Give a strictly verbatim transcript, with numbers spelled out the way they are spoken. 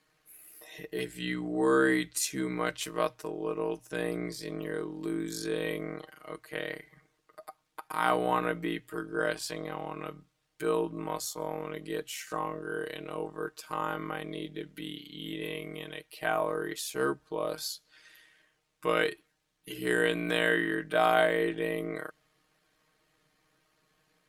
if you worry too much about the little things and you're losing, okay, I want to be progressing. I want to build muscle. I want to get stronger. And over time, I need to be eating in a calorie surplus. But here and there, you're dieting.